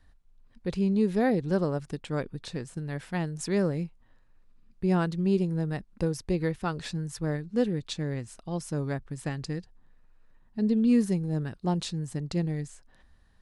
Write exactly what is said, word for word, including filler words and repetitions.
But he knew very little of the Droitwiches and their friends, really, beyond meeting them at those bigger functions where literature is also represented, and amusing them at luncheons and dinners,